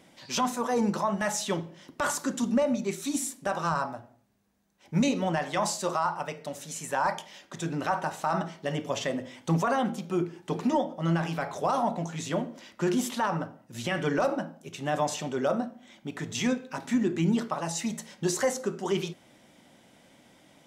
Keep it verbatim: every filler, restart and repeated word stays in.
J'en ferai une grande nation, parce que tout de même il est fils d'Abraham. Mais mon alliance sera avec ton fils Isaac, que te donnera ta femme l'année prochaine. Donc voilà un petit peu. Donc nous, on en arrive à croire, en conclusion, que l'islam vient de l'homme, est une invention de l'homme, mais que Dieu a pu le bénir par la suite, ne serait-ce que pour éviter.